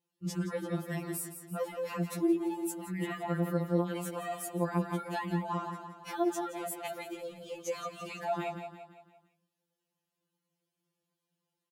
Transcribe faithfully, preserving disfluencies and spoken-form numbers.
Further things, whether you have twenty minutes or an hour for a Pilates class or a hundred guided walk, Peloton has everything you need to help you get going.